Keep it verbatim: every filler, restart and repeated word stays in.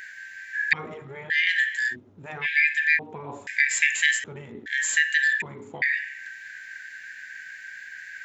Going forward.